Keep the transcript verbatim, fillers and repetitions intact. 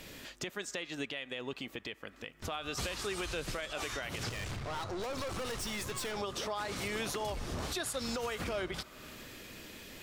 Different stages of the game, they're looking for different things. Times, especially with the threat of the Gragas game. Well, low mobility is the term we'll try use, or just annoy Kobe.